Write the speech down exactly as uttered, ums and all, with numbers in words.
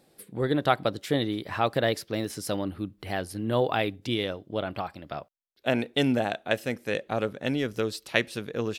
we're going to talk about the Trinity, how could I explain this to someone who has no idea what I'm talking about? And in that, I think that out of any of those types of illustrations,